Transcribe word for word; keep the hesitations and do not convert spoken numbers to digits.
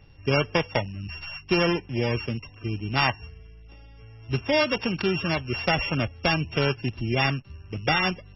their performance still wasn't good enough. Before the conclusion of the session at ten thirty p m, the band